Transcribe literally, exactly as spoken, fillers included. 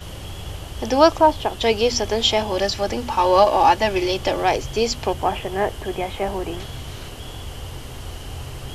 A dual-class structure gives certain shareholders voting power or other related rights disproportionate to their shareholding.